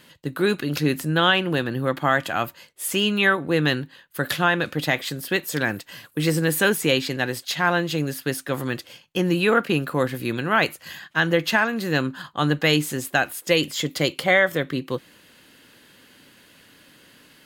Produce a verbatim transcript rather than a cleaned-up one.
The group includes nine women who are part of Senior Women for Climate Protection Switzerland, which is an association that is challenging the Swiss government in the European Court of Human Rights. And they're challenging them on the basis that states should take care of their people.